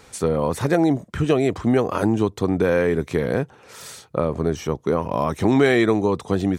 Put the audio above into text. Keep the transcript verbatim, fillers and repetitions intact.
있어요. 사장님 표정이 분명 안 좋던데 이렇게 아, 보내주셨고요. 아, 경매 이런 거 관심이